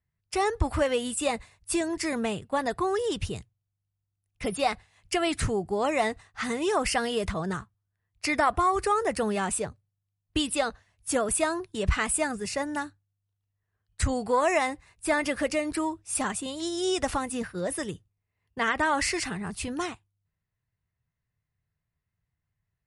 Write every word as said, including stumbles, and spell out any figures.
真不愧为一件精致美观的工艺品。可见这位楚国人很有商业头脑，知道包装的重要性，毕竟酒香也怕巷子深呢。楚国人将这颗珍珠小心翼翼地放进盒子里，拿到市场上去卖。